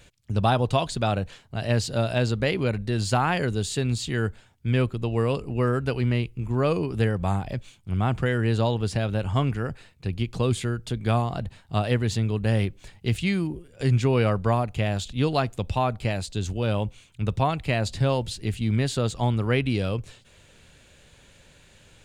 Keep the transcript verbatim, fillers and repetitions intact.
The Bible talks about it as uh, as a baby. We ought to desire the sincere milk of the world, word, that we may grow thereby. And my prayer is all of us have that hunger to get closer to God uh, every single day. If you enjoy our broadcast, you'll like the podcast as well. And the podcast helps if you miss us on the radio.